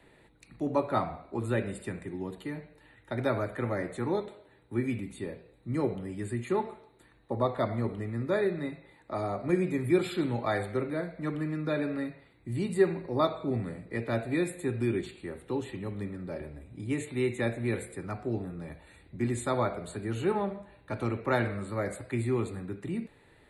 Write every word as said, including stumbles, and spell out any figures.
по бокам от задней стенки глотки. Когда вы открываете рот, вы видите небный язычок, по бокам небный миндалинный. Мы видим вершину айсберга небной миндалины, видим лакуны, это отверстия, дырочки в толще небной миндалины. Если эти отверстия наполнены белесоватым содержимым, который правильно называется казиозный детрит,